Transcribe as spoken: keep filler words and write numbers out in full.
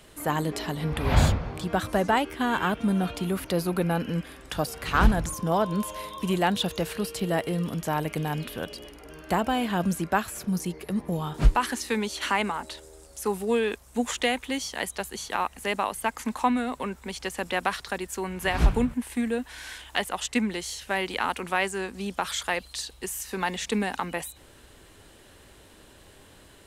Saaletal hindurch. Die Bach bei Baikar atmen noch die Luft der sogenannten Toskana des Nordens, wie die Landschaft der Flusstäler Ilm und Saale genannt wird. Dabei haben sie Bachs Musik im Ohr. Bach ist für mich Heimat. Sowohl buchstäblich, als dass ich ja selber aus Sachsen komme und mich deshalb der Bach-Tradition sehr verbunden fühle, als auch stimmlich, weil die Art und Weise, wie Bach schreibt, ist für meine Stimme am besten.